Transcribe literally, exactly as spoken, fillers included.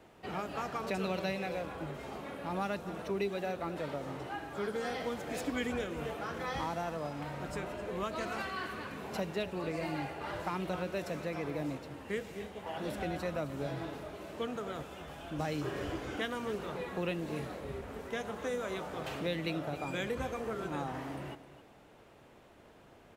चंदवरदाई नगर, हमारा चूड़ी बाजार काम चल रहा था। चूड़ी बाजार कौन किसकी बिल्डिंग है वो? आर आर वाला। अच्छा, हुआ क्या था? छज्जा टूट गया, नहीं काम कर रहे थे, छज्जा गिर गया नीचे, फिर उसके नीचे दब गया। कौन दबा? भाई। क्या नाम है उनका? पूरन जी। क्या करते हैं भाई आपका? वेल्डिंग का काम। वेल्डिंग का काम कर रहे थे। हाँ।